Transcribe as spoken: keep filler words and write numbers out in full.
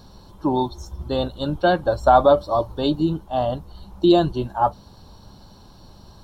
Troops then entered the suburbs of Beijing and Tianjin after.